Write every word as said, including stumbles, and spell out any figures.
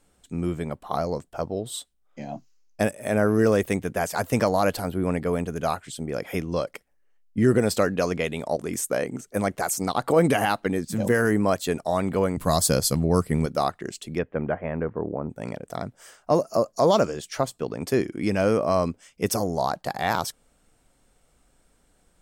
moving a pile of pebbles. Yeah. And and I really think that that's, I think a lot of times we want to go into the doctors and be like, hey, look, you're going to start delegating all these things. And like, that's not going to happen. It's nope. very much an ongoing process of working with doctors to get them to hand over one thing at a time. A, a, a lot of it is trust building too. You know, um, it's a lot to ask.